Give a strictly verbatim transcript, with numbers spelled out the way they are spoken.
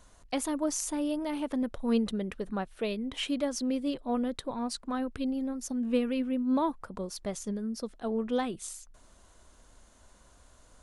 As I was saying, I have an appointment with my friend. She does me the honour to ask my opinion on some very remarkable specimens of old lace.